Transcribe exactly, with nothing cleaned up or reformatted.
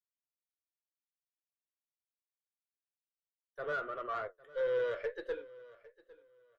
تمام، انا معاك. آه، حته ال...